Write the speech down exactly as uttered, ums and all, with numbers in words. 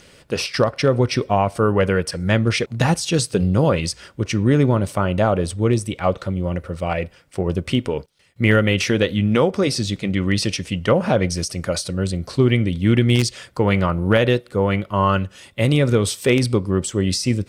the structure of what you offer, whether it's a membership, that's just the noise. What you really want to find out is what is the outcome you want to provide for the people. Mira made sure that you know places you can do research if you don't have existing customers, including the Udemy's, going on Reddit, going on any of those Facebook groups where you see the